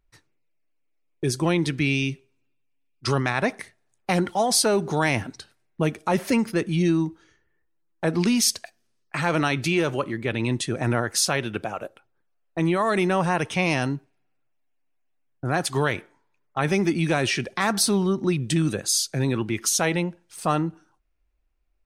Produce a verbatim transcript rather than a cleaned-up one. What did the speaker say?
is going to be dramatic and also grand. Like, I think that you at least have an idea of what you're getting into and are excited about it. And you already know how to can. And that's great. I think that you guys should absolutely do this. I think it'll be exciting, fun.